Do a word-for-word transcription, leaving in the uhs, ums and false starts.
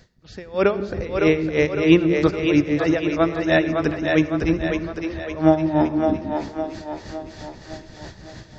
oro como